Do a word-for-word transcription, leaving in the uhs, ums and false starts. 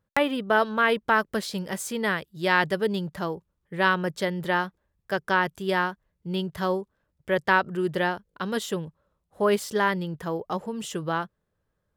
ꯍꯥꯏꯔꯤꯕ ꯃꯥꯏꯄꯥꯛꯄꯁꯤꯡ ꯑꯁꯤꯅ ꯌꯥꯗꯚ ꯅꯤꯡꯊꯧ ꯔꯥꯃꯥꯆꯟꯗ꯭ꯔ, ꯀꯀꯇꯤꯌꯥ ꯅꯤꯡꯊꯧ ꯄ꯭ꯔꯇꯥꯞꯔꯨꯗ꯭ꯔ ꯑꯃꯁꯨꯡ ꯍꯣꯏꯁꯂꯥ ꯅꯤꯡꯊꯧ ꯑꯍꯨꯝꯁꯨꯕ